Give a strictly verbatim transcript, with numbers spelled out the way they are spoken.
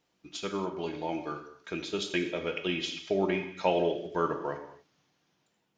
Considerably longer, consisting of at least forty caudal vertebrae.